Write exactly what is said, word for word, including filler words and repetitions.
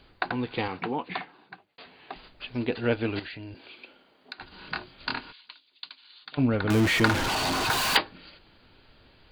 on the counter watch. So we can get the revolution. One revolution.